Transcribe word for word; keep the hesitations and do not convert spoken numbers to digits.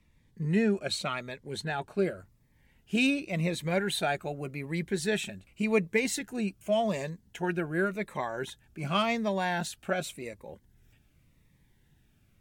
new assignment was now clear. He and his motorcycle would be repositioned. He would basically fall in toward the rear of the cars behind the last press vehicle.